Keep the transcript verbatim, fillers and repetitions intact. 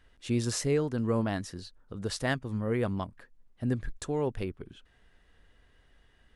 She is assailed in romances of the stamp of Maria Monk and in pictorial papers.